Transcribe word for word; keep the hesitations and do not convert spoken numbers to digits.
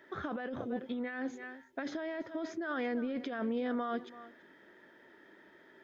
خبر خوب این است و شاید حسن آینده جمعی ما